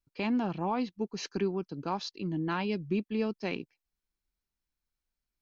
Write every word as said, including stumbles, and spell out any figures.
Bekende reisboekeskriuwer te gast yn de nije biblioteek.